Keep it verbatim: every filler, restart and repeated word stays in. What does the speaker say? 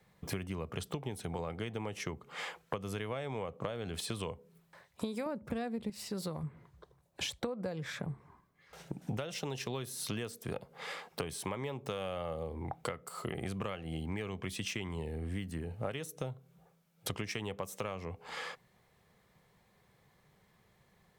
Твердила преступницей была Гайда Мачук. Подозреваемую отправили в СИЗО. Ее отправили в СИЗО. Что дальше? Дальше началось следствие. То есть с момента, как избрали ей меру пресечения в виде ареста, заключения под стражу,